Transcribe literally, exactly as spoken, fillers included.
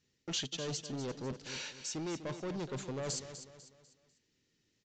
большей части нет. Вот семей походников у нас